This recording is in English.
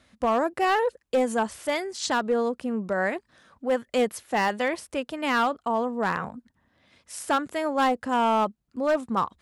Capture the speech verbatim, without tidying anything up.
Beauregard is a thin, shabby-looking bird with its feathers sticking out all around, something like a live moth.